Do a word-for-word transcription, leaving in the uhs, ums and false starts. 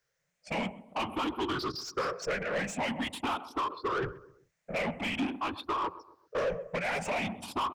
So I'm thankful there's a start sign there, right? So I reached that stop sign, and I obeyed it, I stopped. Uh, but as I stopped